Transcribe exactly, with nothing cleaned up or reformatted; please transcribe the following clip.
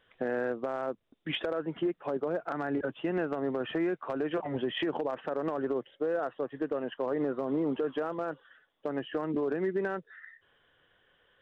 و بیشتر از اینکه یک پایگاه عملیاتی نظامی باشه، یک کالج آموزشی. خب افسران عالی رتبه، اساتید دانشگاه‌های نظامی اونجا جمعن، دانشجویان دوره می‌بینن.